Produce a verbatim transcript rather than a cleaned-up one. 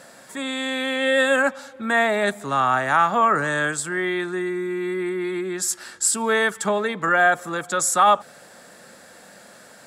Fear may fly, our airs release. Swift holy breath lift us up.